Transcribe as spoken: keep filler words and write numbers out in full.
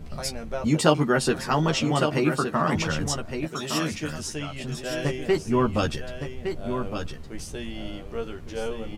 You tell Progressive how much you want to pay for car insurance that fit your budget. That fit your budget. We see Brother Joe and